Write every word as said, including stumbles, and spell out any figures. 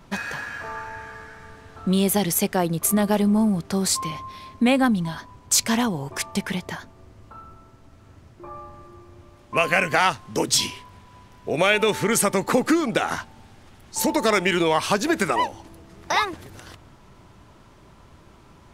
だった。見えざる世界につながる門を通して女神が力を送ってくれた。わかるかドッジ、お前のふるさとコクーンだ。外から見るのは初めてだろう。うん。